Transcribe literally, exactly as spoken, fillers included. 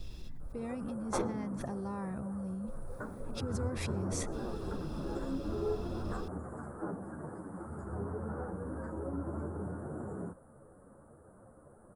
bearing in his hands a lyre only. He was Orpheus.